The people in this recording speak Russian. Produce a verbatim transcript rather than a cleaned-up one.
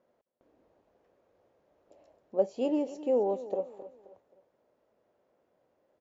васильевский остров